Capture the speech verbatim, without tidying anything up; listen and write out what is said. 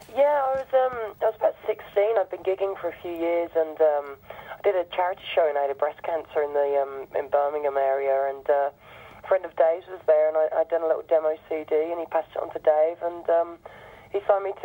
Yeah, I was um, I was about sixteen. I've been gigging for a few years, and um, I did a charity show in aid of breast cancer in the um, in Birmingham area, and uh, a friend of Dave's was there, and I, I'd done a little demo C D, and he passed it on to Dave, and um, he signed me to